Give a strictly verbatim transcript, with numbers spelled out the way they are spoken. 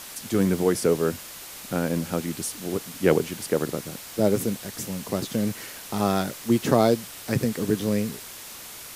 doing the voiceover, uh, and how do you just, what, yeah, what did you discover about that? That is an excellent question. Uh, we tried, I think, originally